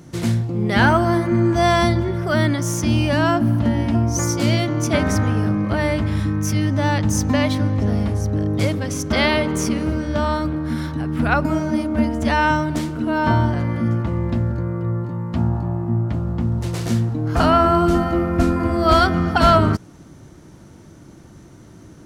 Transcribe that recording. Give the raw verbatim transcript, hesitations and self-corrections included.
Now and then when I see your face, it takes me away to that special place. But if I stare too long, I probably break down and cry.